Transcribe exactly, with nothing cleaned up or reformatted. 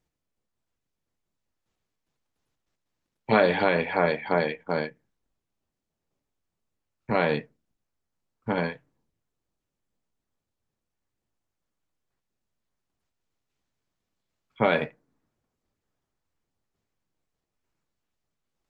はいはいはいはいはい。はい。はい。はい。